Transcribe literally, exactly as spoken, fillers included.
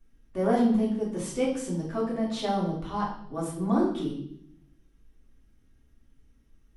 They let him think that the sticks and the coconut shell in the pot was the monkey.